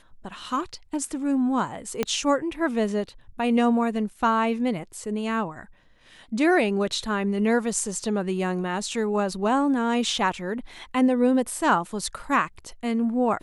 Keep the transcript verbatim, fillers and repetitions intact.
But hot as the room was, it shortened her visit by no more than five minutes in the hour, during which time the nervous system of the young master was well nigh shattered, and the room itself was cracked and warped.